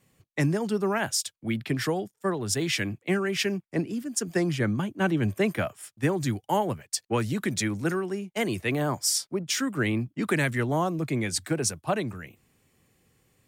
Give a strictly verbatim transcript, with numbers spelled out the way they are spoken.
And they'll do the rest. Weed control, fertilization, aeration, and even some things you might not even think of. They'll do all of it, while you can do literally anything else. With TruGreen, you can have your lawn looking as good as a putting green.